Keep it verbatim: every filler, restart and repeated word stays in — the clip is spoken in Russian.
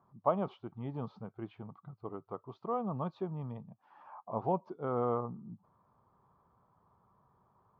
Понятно, что это не единственная причина, по которой это так устроено, но тем не менее. А вот, э